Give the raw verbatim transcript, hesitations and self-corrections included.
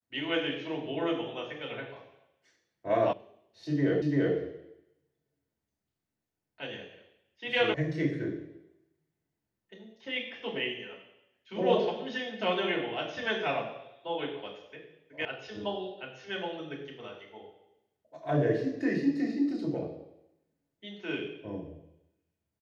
미국 애들이 주로 뭐를 먹나 생각을 해봐. 아, 시리얼, 시리얼. 아니 아니야. 시리얼은 팬케이크. 팬케이크도 메인이야. 주로 어? 점심 저녁에 먹어. 아침엔 잘 안 먹을 것 같은데. 그게 아침 먹 아침에 먹는 느낌은 아니고. 아니야, 힌트 힌트 힌트 줘봐. 힌트. 어.